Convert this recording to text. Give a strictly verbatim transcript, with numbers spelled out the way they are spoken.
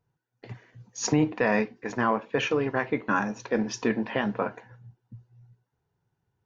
Sneak Day is now officially recognized in the student handbook.